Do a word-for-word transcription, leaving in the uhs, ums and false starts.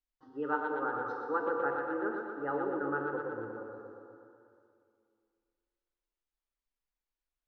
Lleva jugados cuatro partidos y aún no marcó puntos.